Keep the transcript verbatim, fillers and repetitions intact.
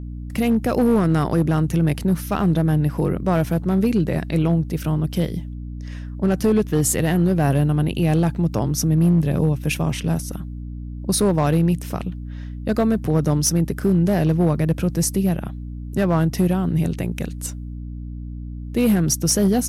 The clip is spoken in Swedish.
Kränka och håna och ibland till och med knuffa andra människor bara för att man vill det är långt ifrån okej. Och naturligtvis är det ännu värre när man är elak mot dem som är mindre och försvarslösa. Och så var det i mitt fall. Jag gav mig på dem som inte kunde eller vågade protestera. Jag var en tyrann helt enkelt. Det är hemskt att säga